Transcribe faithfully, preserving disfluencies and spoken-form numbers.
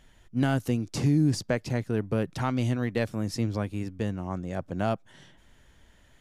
nothing too spectacular, but Tommy Henry definitely seems like he's been on the up and up.